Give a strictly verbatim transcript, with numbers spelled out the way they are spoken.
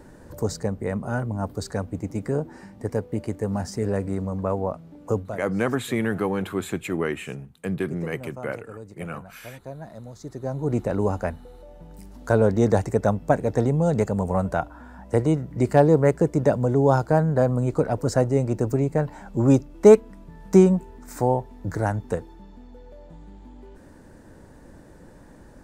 Hapuskan P M R, menghapuskan P T tiga, tetapi kita masih lagi membawa beban. I've never seen her go into a situation and didn't make it better, you know. Kadang-kadang emosi terganggu dia tak luahkan. Kalau dia dah kata empat, kata lima, dia akan memberontak. Jadi dikala mereka tidak meluahkan dan mengikut apa saja yang kita berikan, we take things for granted.